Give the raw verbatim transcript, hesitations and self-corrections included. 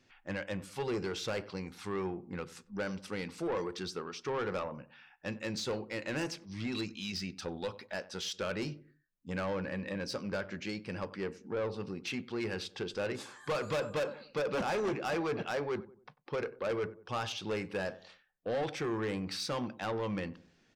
And, and fully they're cycling through, you know, R E M three and four, which is the restorative element. And, and so, and, and that's really easy to look at, to study, you know, and, and, and it's something Doctor G can help you relatively cheaply has to study. But, but, but, but, but I would, I would, I would put, I would postulate that altering some element